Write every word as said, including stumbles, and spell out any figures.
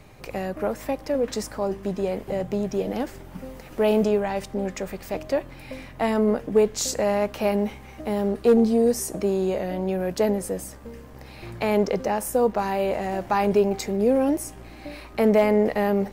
A growth factor, which is called B D N F, brain-derived neurotrophic factor, um, which uh, can um, induce the uh, neurogenesis. And it does so by uh, binding to neurons, and then um,